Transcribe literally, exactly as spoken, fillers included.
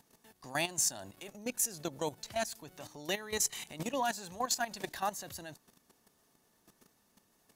Grandson. It mixes the grotesque with the hilarious and utilizes more scientific concepts in a